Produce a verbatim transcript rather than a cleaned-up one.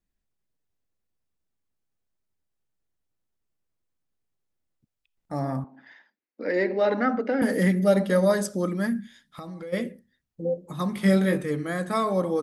हाँ। तो एक बार ना पता है, एक बार क्या हुआ स्कूल में, हम गए तो हम खेल रहे थे, मैं था और वो